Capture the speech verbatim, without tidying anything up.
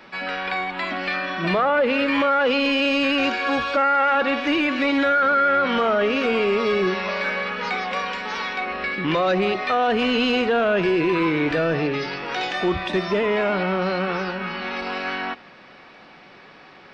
माही माही पुकार दी बिना माही, माही आही रही रही उठ गया।